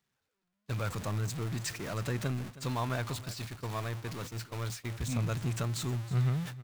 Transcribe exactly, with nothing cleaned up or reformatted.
nebo jako tanec byl vždycky, ale tady ten, co máme jako specifikovaný pět latinskoamerických, pět standardních tanců, mm-hmm.